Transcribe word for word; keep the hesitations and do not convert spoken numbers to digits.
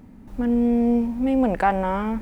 มันไม่เหมือนกันนะ